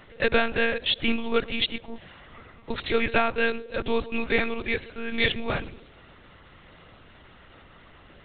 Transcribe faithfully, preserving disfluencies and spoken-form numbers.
a banda Estímulo Artístico, oficializada a doze de novembro desse mesmo ano.